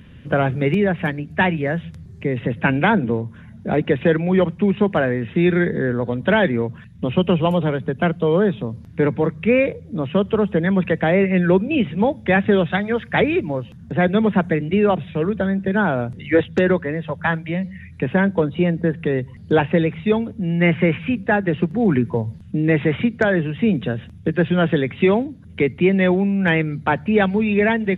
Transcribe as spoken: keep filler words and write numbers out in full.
Las medidas sanitarias que se están dando, hay que ser muy obtuso para decir eh, lo contrario. Nosotros vamos a respetar todo eso. Pero ¿por qué nosotros tenemos que caer en lo mismo que hace dos años caímos? O sea, no hemos aprendido absolutamente nada. Yo espero que en eso cambien, que sean conscientes que la selección necesita de su público, necesita de sus hinchas. Esta es una selección que tiene una empatía muy grande